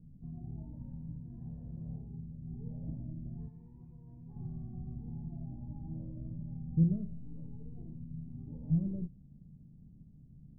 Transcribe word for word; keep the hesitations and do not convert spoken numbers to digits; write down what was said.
Pulos.